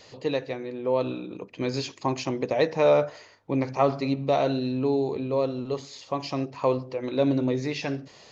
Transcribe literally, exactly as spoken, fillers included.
قلت لك يعني اللي هو الاوبتمايزيشن فانكشن بتاعتها، وانك تحاول تجيب بقى اللو اللي هو اللوس فانكشن تحاول تعمل لها مينيمايزيشن.